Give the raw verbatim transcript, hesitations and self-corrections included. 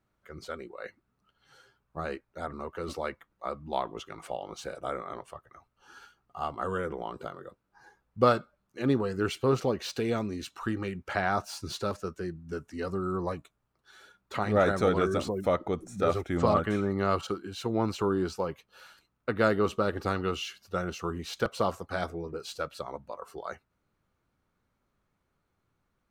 seconds anyway. Right? I don't know, because like a log was going to fall on his head. I don't I don't fucking know. Um, I read it a long time ago. But anyway, they're supposed to like stay on these pre-made paths and stuff that they that the other like time right, travelers so it doesn't like, fuck with stuff doesn't too fuck much. Anything up. So, so one story is like a guy goes back in time, goes to shoot the dinosaur. He steps off the path a little bit, steps on a butterfly.